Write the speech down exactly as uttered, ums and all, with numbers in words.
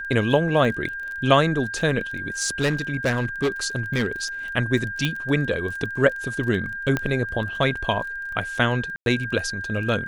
In a long library, lined alternately with splendidly bound books and mirrors, and with a deep window of the breadth of the room opening upon Hyde Park, I found Lady Blessington alone.